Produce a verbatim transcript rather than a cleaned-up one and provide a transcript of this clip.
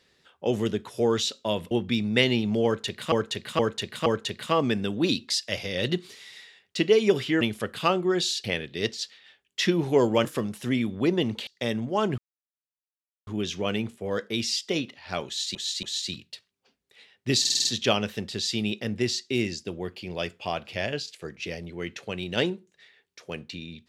over the course of will be many more to come, to come, to come, to come in the weeks ahead. Today, you'll hear for Congress candidates, two who are run from three women and one who is running for a state house seat. This is Jonathan Tassini, and this is the Working Life Podcast for January twenty-ninth, twenty